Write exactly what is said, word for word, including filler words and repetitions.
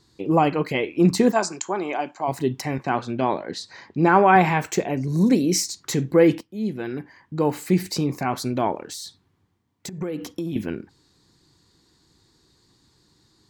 like, okay, in two thousand twenty, I profited ten thousand dollars. Now I have to at least, to break even, go fifteen thousand dollars. To break even.